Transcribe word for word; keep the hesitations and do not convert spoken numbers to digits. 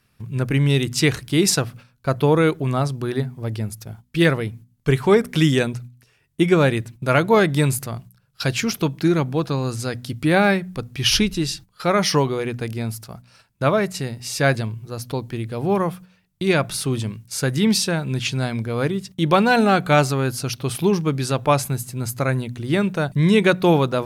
на примере тех кейсов, которые у нас были в агентстве. Первый. Приходит клиент и говорит: дорогое агентство, хочу, чтобы ты работала за кей пи ай, подпишитесь. Хорошо, говорит агентство. Давайте сядем за стол переговоров и обсудим. Садимся, начинаем говорить. И банально оказывается, что служба безопасности на стороне клиента не готова давать